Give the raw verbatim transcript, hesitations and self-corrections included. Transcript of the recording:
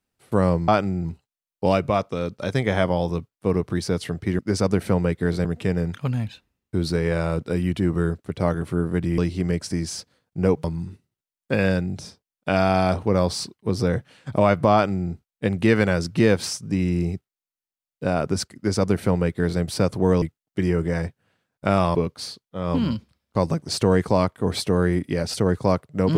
from Cotton. Well, I bought the, I think I have all the photo presets from Peter, this other filmmaker, his name McKinnon. Oh, nice. Who's a uh, a YouTuber, photographer, video. He makes these note. Um, and uh, what else was there? Oh, I've bought and, and given as gifts the uh, this this other filmmaker, his name's Seth Worley, video guy, um, books um, hmm. called like the Story Clock or Story, yeah, Story Clock notebook.